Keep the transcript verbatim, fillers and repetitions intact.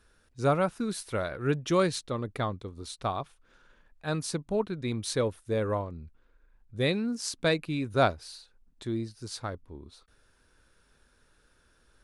Zarathustra rejoiced on account of the staff, and supported himself thereon. Then spake he thus to his disciples.